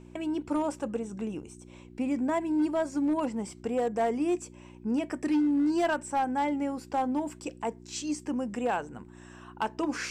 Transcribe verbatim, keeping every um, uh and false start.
нами не просто брезгливость, перед нами невозможность преодолеть некоторые нерациональные установки о чистом и грязном, о том,